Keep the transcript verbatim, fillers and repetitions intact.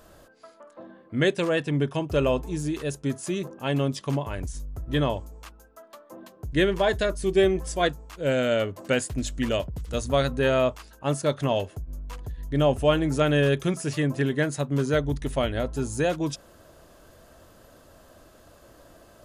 Meta-Rating bekommt er laut EasySBC einundneunzig Komma eins. Genau. Gehen wir weiter zu dem zweitbesten äh, Spieler. Das war der Ansgar Knauf. Genau, vor allen Dingen seine künstliche Intelligenz hat mir sehr gut gefallen. Er hatte sehr gut